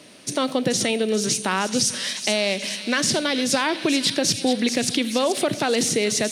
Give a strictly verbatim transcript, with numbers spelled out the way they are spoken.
estão acontecendo nos estados, é, nacionalizar políticas públicas que vão fortalecer esse